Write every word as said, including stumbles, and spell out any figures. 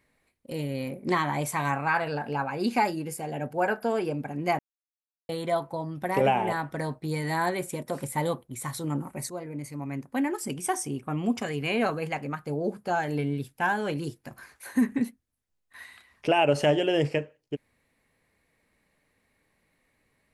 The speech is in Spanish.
Eh, nada, es agarrar la, la valija e irse al aeropuerto y emprender. Pero comprar Claro. una propiedad es cierto que es algo que quizás uno no resuelve en ese momento. Bueno, no sé, quizás sí, con mucho dinero ves la que más te gusta, el el listado y listo. Claro, o sea, yo le dejé